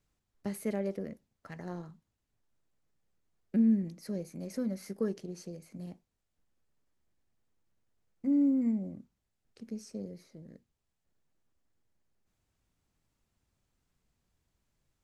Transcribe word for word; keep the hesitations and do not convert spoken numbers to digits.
罰せられるから、うん、そうですね。そういうのすごい厳しいですね。うん、厳しいです。